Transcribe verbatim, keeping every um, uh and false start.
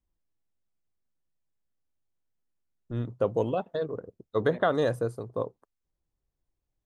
مم. طب والله حلو يعني. هو بيحكي عن ايه اساسا؟ طب.